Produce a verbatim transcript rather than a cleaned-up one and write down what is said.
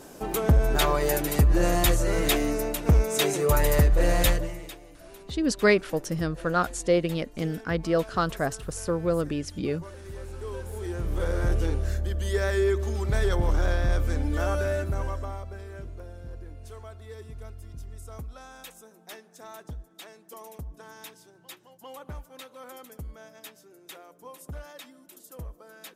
She was grateful to him for not stating it in ideal contrast with Sir Willoughby's view.